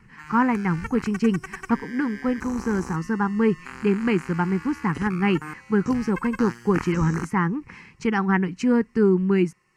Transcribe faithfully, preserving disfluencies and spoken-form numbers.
có hotline nóng của chương trình và cũng đừng quên khung giờ sáu giờ ba mươi đến bảy giờ ba mươi phút sáng hàng ngày với khung giờ quen thuộc của Chuyển động Hà Nội sáng. Chuyển động Hà Nội trưa từ mười